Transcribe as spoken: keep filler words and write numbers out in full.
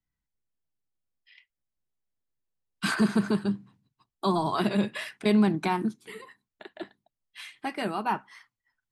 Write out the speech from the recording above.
อ๋อเออเป็นเหมือนกันถ้าเกิดว่าแบบ